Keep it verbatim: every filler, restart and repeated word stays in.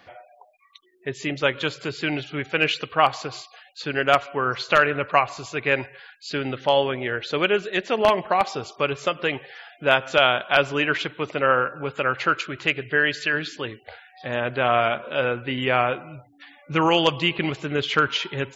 It seems like just as soon as we finish the process, soon enough we're starting the process again soon the following year. So it is it's a long process, but it's something that uh, as leadership within our within our church, we take it very seriously. And uh, uh, the uh, the role of deacon within this church, it's